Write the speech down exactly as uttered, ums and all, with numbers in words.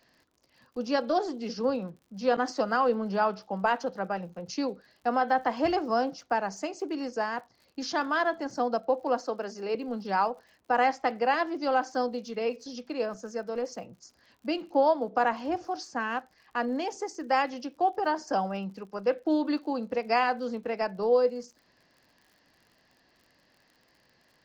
O dia doze de junho, Dia Nacional e Mundial de Combate ao Trabalho Infantil, é uma data relevante para sensibilizar e chamar a atenção da população brasileira e mundial para esta grave violação de direitos de crianças e adolescentes, bem como para reforçar a necessidade de cooperação entre o poder público, empregados, empregadores,